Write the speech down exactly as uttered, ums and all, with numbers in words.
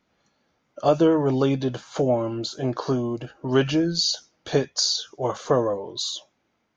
Other related forms include ridges, pits, or furrows.